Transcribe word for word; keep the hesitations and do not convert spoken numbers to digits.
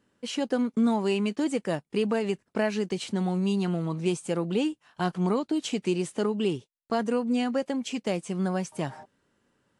Счетом новая методика прибавит к прожиточному минимуму двести рублей, а к МРОТу четыреста рублей. Подробнее об этом читайте в новостях.